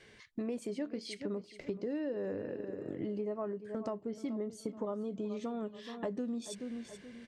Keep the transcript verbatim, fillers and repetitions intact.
Mais c'est sûr que si je peux m'occuper d'eux, euh, les avoir le plus longtemps possible, même si c'est pour amener des gens à domicile